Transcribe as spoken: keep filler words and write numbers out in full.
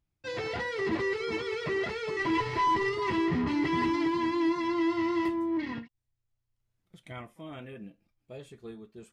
It's kind of fun, isn't it? Basically, with this